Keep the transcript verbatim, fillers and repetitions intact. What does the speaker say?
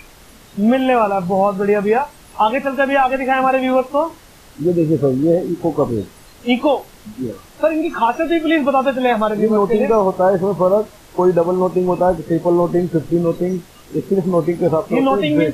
मिलने वाला है। बहुत बढ़िया भैया, आगे चलते भैया, आगे दिखाएं हमारे व्यूअर्स को। ये देखिए सर, ये है इको का पेड़। इको सर, इनकी खासियत भी प्लीज बताते चले हमारे व्यूअर्स। नोटिंग का होता है इसमें फर्क, कोई डबल नोटिंग होता है, triple noting, fifty noting, six noting के साथ। ये नोटिंग